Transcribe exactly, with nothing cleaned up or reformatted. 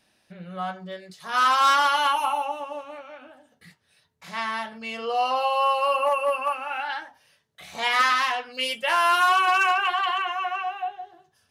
London town had me low, had me down.